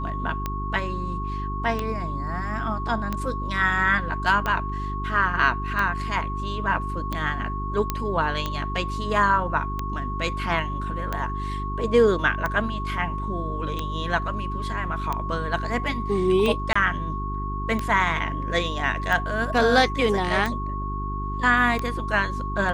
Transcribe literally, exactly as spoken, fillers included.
เหมือนแบบไปไปไหนนะอ๋อตอนนั้นฝึกงานแล้วก็แบบพาพาแขกที่แบบฝึกงานอะลูกทัวร์อะไรเงี้ยไปเที่ยวแบบเหมือนไปแทงเขาเรียกอะไรอะไปดื่มอะแล้วก็มีแทงพูลอะไรอย่างงี้แล้วก็มีผู้ชายมาขอเบอร์แล้วก็ได้เป็นอุ๊ยคบกันเป็นแฟนอะไรอย่างเงี้ยก็เออก็เออเลิศเทอยู่นะศกาลสงกรานต์ใช่เทศกาลเออ